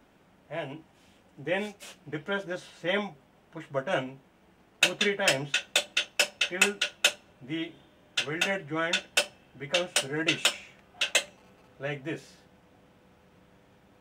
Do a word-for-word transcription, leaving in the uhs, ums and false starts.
and then depress this same push button two three times till the welded joint becomes reddish like this.